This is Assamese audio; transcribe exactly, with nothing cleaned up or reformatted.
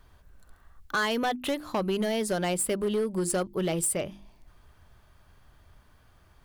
আই মাতৃক সবিনয়ে জনাইছে বুলিও গুজৱ ওলাইছে